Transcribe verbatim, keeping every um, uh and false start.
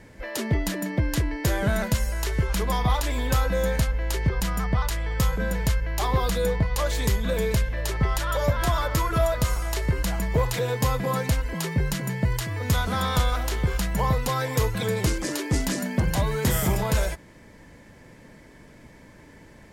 Tó máa bá mi lọlé, àwọn ọ̀gẹ̀ ó ṣì ń lé. Ogún ọdún lónìí, òkè gbọ́ngbọ́n yìí. Nana, gbọ́ngbọ́n yìí òkè.